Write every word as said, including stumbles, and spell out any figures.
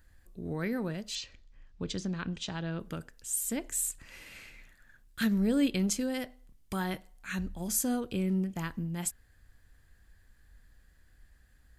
Warrior Witch, Witches of Mountain Shadow, book six. I'm really into it, but I'm also in that mess.